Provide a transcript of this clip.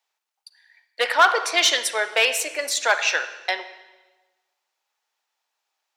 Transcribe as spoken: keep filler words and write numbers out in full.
The competitions were basic in structure and